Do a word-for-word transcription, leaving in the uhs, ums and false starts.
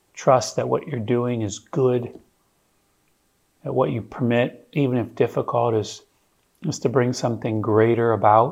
Trust that what you're doing is good, that what you permit, even if difficult, is, is to bring something greater about.